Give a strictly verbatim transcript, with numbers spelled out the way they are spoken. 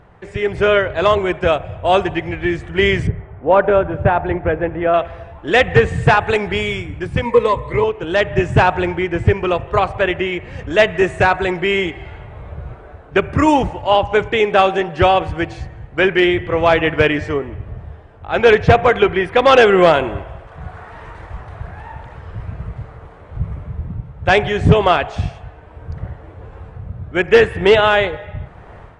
C M sir, along with uh, all the dignitaries, please water the sapling present here. Let this sapling be the symbol of growth. Let this sapling be the symbol of prosperity. Let this sapling be the proof of fifteen thousand jobs which will be provided very soon. Andaru chappatlu please. Come on everyone. Thank you so much. With this, may I